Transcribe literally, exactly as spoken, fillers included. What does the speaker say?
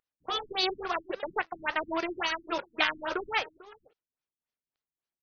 พรุ่งนี้เป็นวันหยุดราชการนะผู้โดยสารหยุดยาวแล้วด้วย